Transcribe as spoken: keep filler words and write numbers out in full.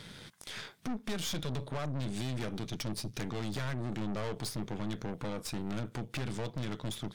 Pierwszy to dokładny wywiad dotyczący tego, jak wyglądało postępowanie pooperacyjne po pierwotnej rekonstrukcji